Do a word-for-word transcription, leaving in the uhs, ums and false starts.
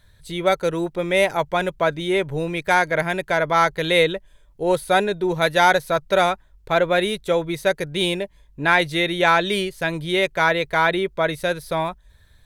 सचिवक रूपमे अपन पदीय भूमिका ग्रहण करबाक लेल ओ सन् दू हजार सत्रह फरवरी चौबीसक दिन नाइजेरियाली सङ्घीय कार्यकारी परिषदसँ